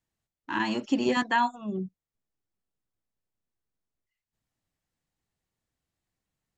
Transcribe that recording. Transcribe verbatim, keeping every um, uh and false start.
Ah, eu queria dar um.